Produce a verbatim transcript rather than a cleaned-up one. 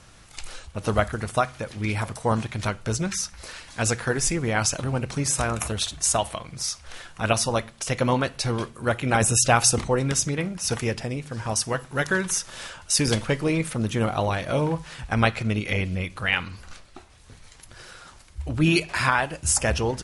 Let the record reflect that we have a quorum to conduct business. As a courtesy, we ask everyone to please silence their cell phones. I'd also like to take a moment to recognize the staff supporting this meeting: Sophia Tenney from House Records, Susan Quigley from the Juneau L I O, and my committee aide, Nate Graham. We had scheduled